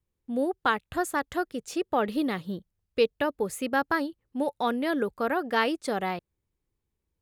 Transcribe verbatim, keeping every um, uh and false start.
ମୁଁ ପାଠଶାଠ କିଛି ପଢ଼ି ନାହିଁ, ପେଟ ପୋଷିବା ପାଇଁ ମୁଁ ଅନ୍ୟ ଲୋକର ଗାଈ ଚରାଏ ।